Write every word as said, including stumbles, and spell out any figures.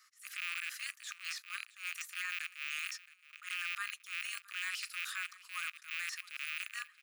Στη φιλογραφία της Wiseman για τις τριάντα ταινίες, που περιλαμβάνει και δύο τουλάχιστον hardcore από τα μέσα του εβδομήντα,